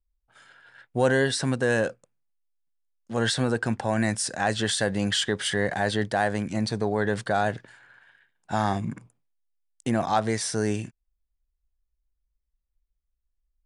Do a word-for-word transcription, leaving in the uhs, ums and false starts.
What are some of the what are some of the components as you're studying scripture, as you're diving into the Word of God? Um, you know, obviously